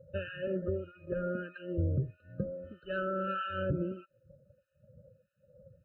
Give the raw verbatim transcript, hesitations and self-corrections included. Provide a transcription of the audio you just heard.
गुरु जान ज्ञानी